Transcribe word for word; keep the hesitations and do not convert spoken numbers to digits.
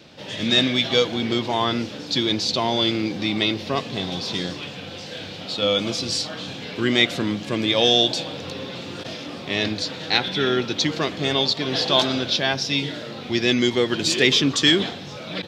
And then we go, we move on to installing the main front panels here. So, and this is a remake from, from the old. And after the two front panels get installed in the chassis, we then move over to Station two.